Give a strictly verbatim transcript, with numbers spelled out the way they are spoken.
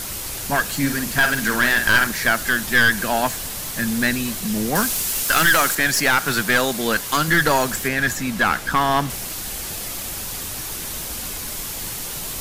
Mark Cuban, Kevin Durant, Adam Schefter, Jared Goff, and many more. The Underdog Fantasy app is available at underdog fantasy dot com.